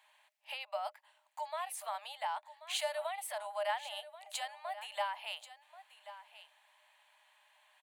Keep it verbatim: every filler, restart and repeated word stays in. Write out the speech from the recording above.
हे बघ, कुमारस्वामीला शरवण सरोवराने जन्म दिला आहे.